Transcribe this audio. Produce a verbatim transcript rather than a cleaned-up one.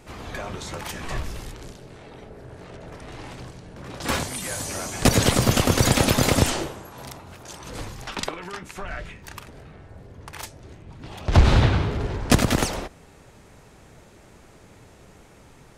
Found a subject. Gas trap. Delivering frag.